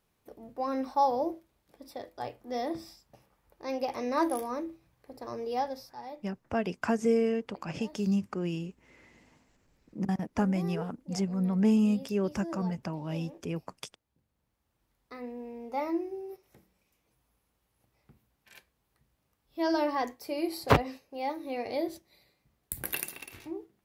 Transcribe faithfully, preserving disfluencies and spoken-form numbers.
one hole, put it like this, and get another one, put it on the other side. やっぱり風邪とかひきにくいなためには自分の免疫を高めた方がいいってよく聞き。And then Hilo had two, so yeah, here it is.